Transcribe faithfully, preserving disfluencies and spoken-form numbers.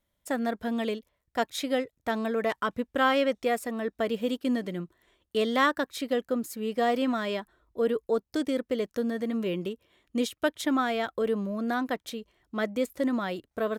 സന്ദർഭങ്ങളിൽ കക്ഷികൾ തങ്ങളുടെ അഭിപ്രായവ്യത്യാസങ്ങൾ പരിഹരിക്കുന്നതിനും എല്ലാ കക്ഷികൾക്കും സ്വീകാര്യമായ ഒരു ഒത്തുതീർപ്പിലെത്തുന്നതിനും വേണ്ടി നിഷ്പക്ഷമായ ഒരു മൂന്നാം കക്ഷി മധ്യസ്ഥനുമായി പ്രവർ